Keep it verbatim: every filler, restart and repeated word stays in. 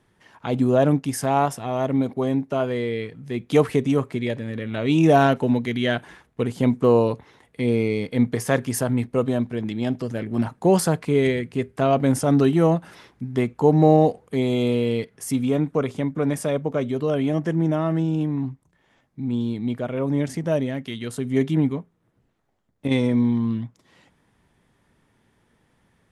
ayudaron quizás a darme cuenta de, de qué objetivos quería tener en la vida, cómo quería, por ejemplo, eh, empezar quizás mis propios emprendimientos de algunas cosas que, que estaba pensando yo, de cómo, eh, si bien, por ejemplo, en esa época yo todavía no terminaba mi, mi, mi carrera universitaria, que yo soy bioquímico, em,